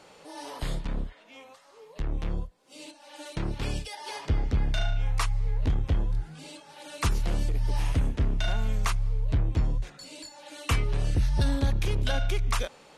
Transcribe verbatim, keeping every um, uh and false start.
Lucky, lucky girl.